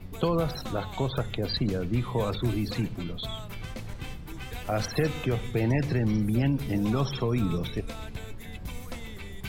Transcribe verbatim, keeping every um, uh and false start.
todas las cosas que hacía, dijo a sus discípulos: haced que os penetren bien en los oídos